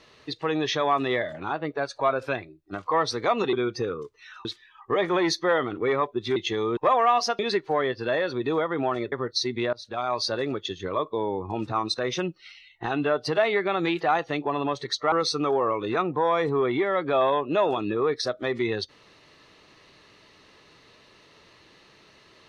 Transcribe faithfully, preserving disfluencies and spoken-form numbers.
He's putting the show on the air, and I think that's quite a thing. And, of course, the gum that he do, too. Wrigley Spearmint, we hope that you choose. Well, we're all set music for you today, as we do every morning at the favorite C B S dial setting, which is your local hometown station. And uh, today you're going to meet, I think, one of the most extravagant in the world, a young boy who a year ago no one knew except maybe his...